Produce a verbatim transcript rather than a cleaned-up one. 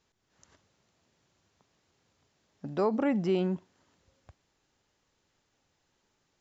добрый день